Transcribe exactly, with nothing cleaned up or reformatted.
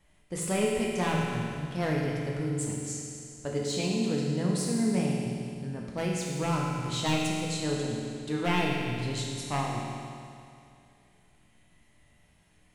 The slave picked out one and carried it to the princess, but the change was no sooner made than the place rung with the shouts of the children, deriding the magician's folly.